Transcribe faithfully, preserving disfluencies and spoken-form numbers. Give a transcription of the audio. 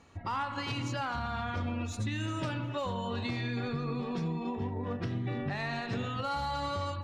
Are these arms to enfold you and love